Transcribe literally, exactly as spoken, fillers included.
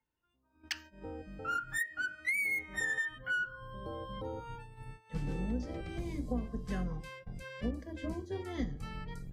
上手ね、コアコちゃん。ほんと上手ね。